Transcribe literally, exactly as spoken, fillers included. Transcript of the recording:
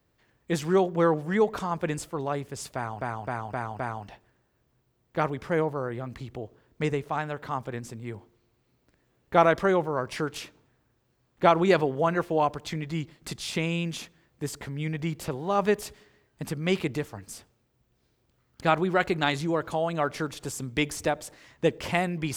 is real, where real confidence for life is found, bound, bound, bound, bound. God, we pray over our young people. May they find their confidence in you. God, I pray over our church. God, we have a wonderful opportunity to change this community, to love it, and to make a difference. God, we recognize you are calling our church to some big steps that can be